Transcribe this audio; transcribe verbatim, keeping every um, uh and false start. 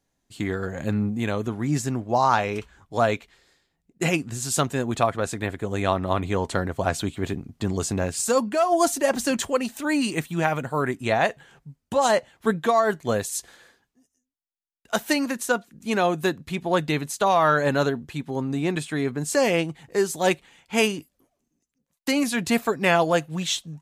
here, and you know the reason why, like, hey, this is something that we talked about significantly on on Heel Turn. If last week you didn't didn't listen to us, so go listen to episode twenty-three if you haven't heard it yet. But regardless, a thing that's up, you know, that people like David Starr and other people in the industry have been saying is like, hey, things are different now. Like we sh-